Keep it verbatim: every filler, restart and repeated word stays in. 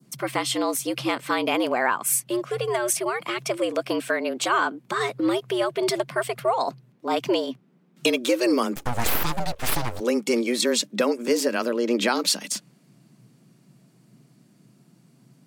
Professionals you can't find anywhere else, including those who aren't actively looking for a new job, but might be open to the perfect role, like me. In a given month, over seventy percent of LinkedIn users don't visit other leading job sites.